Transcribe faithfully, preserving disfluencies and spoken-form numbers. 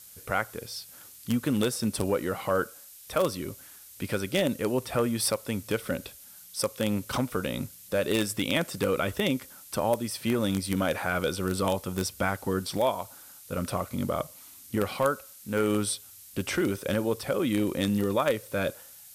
practice. You can listen to what your heart tells you, because again, it will tell you something different, something comforting that is the antidote, I think, to all these feelings you might have as a result of this backwards law that I'm talking about. Your heart knows the truth, and it will tell you in your life that